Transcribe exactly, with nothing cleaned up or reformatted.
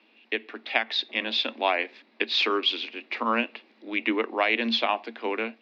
It protects innocent life. It serves as a deterrent. We do it right in South Dakota.